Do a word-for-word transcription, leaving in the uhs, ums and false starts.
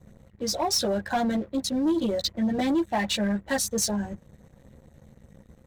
is also a common intermediate in the manufacture of pesticide.